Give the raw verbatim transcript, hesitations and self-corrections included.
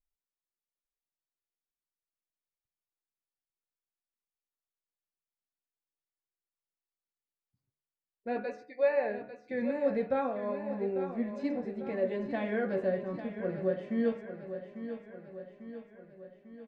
Bah, parce que ouais, heu, parce que nous au départ, on on vu le titre, on s'est dit Canadian Tire, bah, ça va être un truc pour les voitures